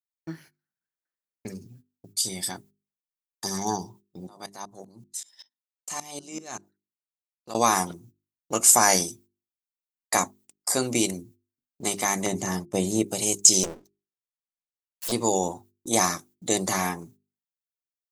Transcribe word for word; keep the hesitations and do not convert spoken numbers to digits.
อืมอืมโอเคครับอาต่อไปตามผมถ้าให้เลือกระหว่างรถไฟกับเครื่องบินในการเดินทางไปที่ประเทศจีนพี่โบอยากเดินทาง